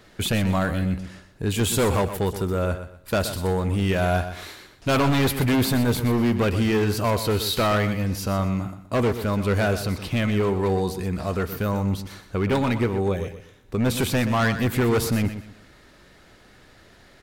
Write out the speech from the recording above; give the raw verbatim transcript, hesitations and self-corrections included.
Saint Martin is just so helpful to the festival, and he uh, not only is producing this movie, but he is also starring in some other films, or has some cameo roles in other films that we don't want to give away. But Mister Saint Martin, if you're listening,